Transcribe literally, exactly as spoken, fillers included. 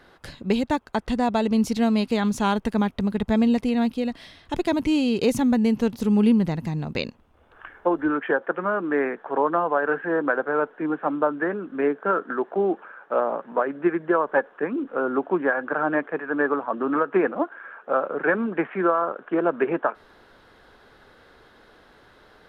බෙහෙතක් අත්හදා බලමින් සිටිනවා මේක යම් සාර්ථක මට්ටමකට පැමිණලා තියෙනවා කියලා. අපි කැමති ඒ සම්බන්ධයෙන් තොරතුරු මුලින්ම දැනගන්න ඔබෙන්. ඔව් දිලක්ෂ, ඇත්තටම මේ කොරෝනා වෛරසය මැඩ පැවැත්වීම සම්බන්ධයෙන් මේක ලොකු වෛද්‍ය විද්‍යාව පැත්තෙන් ලොකු ජයග්‍රහණයක් හැටියට මේගොල්ලෝ හඳුන්වලා තියෙනවා. රෙම්ඩෙසිවිර් කියලා බෙහෙතක්